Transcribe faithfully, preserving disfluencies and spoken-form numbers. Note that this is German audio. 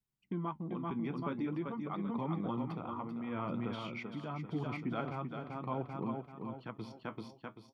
Spiel machen und bin jetzt bei D und D fünf angekommen und habe mir das Spielehandbuch, das Spielleiterhandbuch gekauft und ich habe es, ich habe es, ich habe es